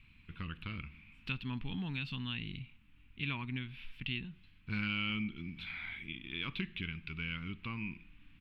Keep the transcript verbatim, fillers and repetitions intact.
karaktär. Stöter man på många sådana i, i lag nu för tiden? Eh, jag tycker inte det, utan